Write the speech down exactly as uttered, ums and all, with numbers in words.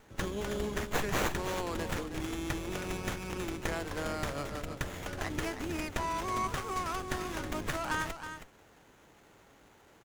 تو که دیوانه تو می‌کردم من یه دیوانه با تو